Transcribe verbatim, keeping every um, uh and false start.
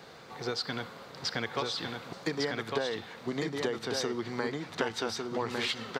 Because that's going to it's going to cost you. In the end of the day, we need the data so that we can make data more efficient.